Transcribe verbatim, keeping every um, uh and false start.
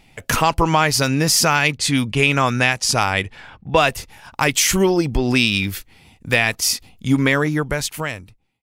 compromise on this side to gain on that side. But I truly believe that you marry your best friend.